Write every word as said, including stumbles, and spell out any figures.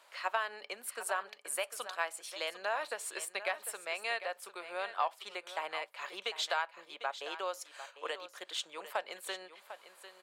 covern insgesamt sechsunddreißig Länder. Das ist eine ganze Menge. Dazu gehören auch viele kleine Karibikstaaten wie Barbados oder die britischen Jungferninseln.